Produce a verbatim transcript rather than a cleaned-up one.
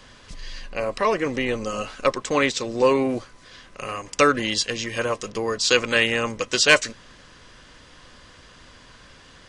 Uh, probably going to be in the upper twenties to low um, thirties as you head out the door at seven A M But this afternoon